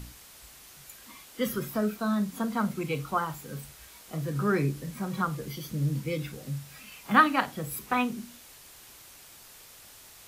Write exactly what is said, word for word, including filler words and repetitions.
This was so fun. Sometimes we did classes as a group, and sometimes it was just an individual. And I got to spank